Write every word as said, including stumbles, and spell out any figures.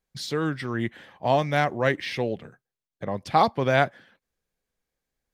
surgery on that right shoulder. And on top of that,